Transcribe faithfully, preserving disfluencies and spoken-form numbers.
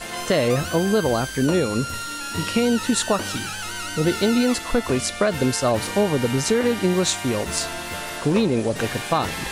Day, a little after noon, he came to Squawky, where the Indians quickly spread themselves over the deserted English fields, gleaning what they could find.